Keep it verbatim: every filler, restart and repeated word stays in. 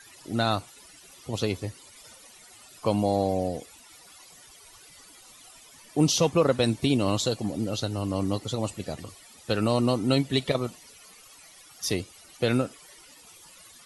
una, ¿cómo se dice? Como un soplo repentino, no sé cómo, no sé, no, no, no sé cómo explicarlo, pero no, no, no implica, sí, pero no,